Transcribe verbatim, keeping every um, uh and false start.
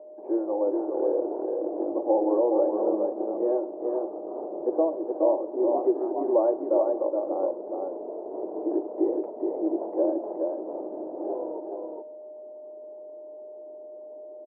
journalist in the whole world right now. Right now. Yeah, yeah. It's all his fault. He just he lies about it all the time. He's a dick. He's a guy. Guy.